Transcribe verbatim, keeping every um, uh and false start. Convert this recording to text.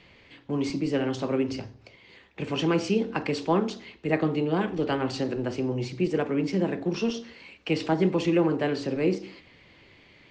municipis de la nostra província. Reforcem així aquests fons per a continuar dotant els cent trenta-cinc municipis de la província de recursos que es facin possible augmentar els serveis